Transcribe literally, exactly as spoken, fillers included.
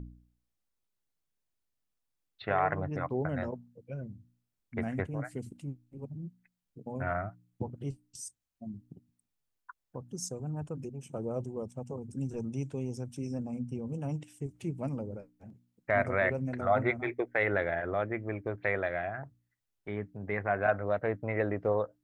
चार में ये से दो ऑप्शन में है। डाउट हो गया। किस किस में? नाइनटीन फिफ्टी वन और हाँ। फोर्टी फोर्टी सेवन में तो देश आजाद हुआ था, तो इतनी जल्दी तो ये सब चीजें नहीं थी होंगी। नाइनटीन फिफ्टी वन लग रहा है, मतलब अगर मैं करेक्ट, लगाऊंगा लॉजिक ना। बिल्कुल सही लगाया, लॉजिक बिल्कुल सही लगाया कि देश आजाद हुआ तो इतनी जल्दी तो